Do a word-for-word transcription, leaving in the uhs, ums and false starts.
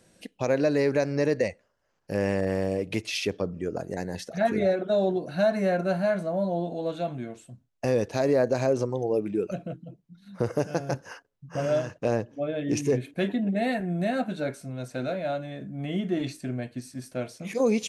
ki paralel evrenlere de e, geçiş yapabiliyorlar. Yani işte Her atıyorum. yerde ol, her yerde her zaman ol- olacağım diyorsun. Evet, her yerde her zaman olabiliyorlar. Evet. Baya Yani baya işte iyiymiş. Peki ne ne yapacaksın mesela? Yani neyi değiştirmek is- istersin? şu hiç